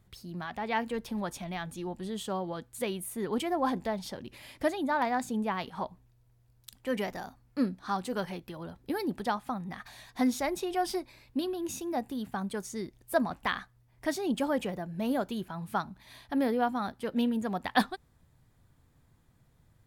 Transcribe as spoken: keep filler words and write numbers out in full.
批嘛，大家就听我前两集，我不是说我这一次我觉得我很断舍离，可是你知道来到新家以后就觉得嗯好，这个可以丢了，因为你不知道放哪。很神奇，就是明明新的地方就是这么大，可是你就会觉得没有地方放，那没有地方放就明明这么大